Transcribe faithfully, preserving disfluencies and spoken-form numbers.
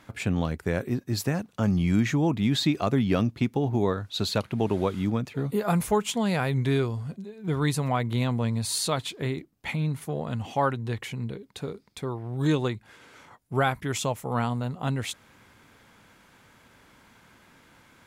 option like that. Is, is that unusual? Do you see other young people who are susceptible to what you went through? Yeah, unfortunately, I do. The reason why gambling is such a painful and hard addiction to, to, to really wrap yourself around and understand.